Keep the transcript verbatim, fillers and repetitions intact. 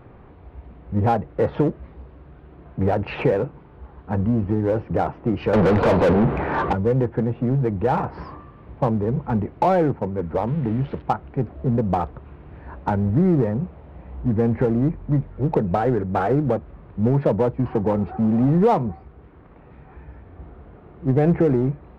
We had Esso, we had Shell, and these various gas stations and company, and when they finished using the gas from them and the oil from the drum, they used to pack it in the back, and we then eventually, we, who could buy will buy, but most of us used to go and steal these drums. Eventually,